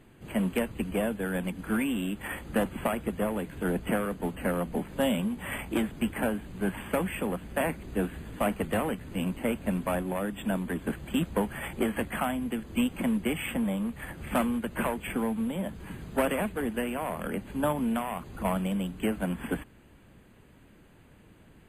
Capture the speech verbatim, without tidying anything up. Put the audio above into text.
can get together and agree that psychedelics are a terrible, terrible thing is because the social effect of psychedelics being taken by large numbers of people is a kind of deconditioning from the cultural myths, whatever they are. It's no knock on any given society.